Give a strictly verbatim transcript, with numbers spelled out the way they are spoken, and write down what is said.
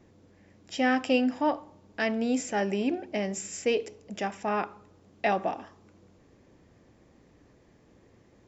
Chia Keng Hock Aini Salim and Syed Jaafar Albar